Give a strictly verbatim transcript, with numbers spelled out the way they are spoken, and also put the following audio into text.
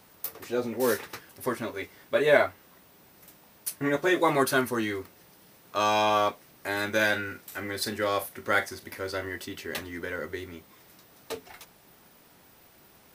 which doesn't work, unfortunately. But yeah, I'm gonna play it one more time for you, uh, and then I'm gonna send you off to practice because I'm your teacher and you better obey me.